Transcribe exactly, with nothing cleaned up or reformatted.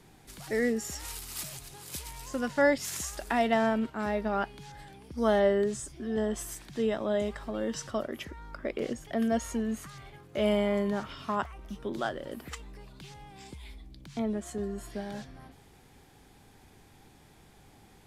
There's so the first item I got was this, the L A Colors Color Craze, and this is in Hot Blooded, and this is the